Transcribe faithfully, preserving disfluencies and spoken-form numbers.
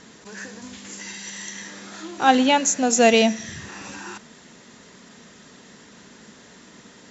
альянс на заре